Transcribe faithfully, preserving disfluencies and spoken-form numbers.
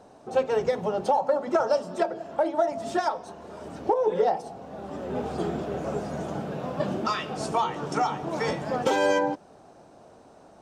Take it again from the top. Here we go, ladies and gentlemen. Are you ready to shout? Woo, yes. Eins, zwei, drei, vier.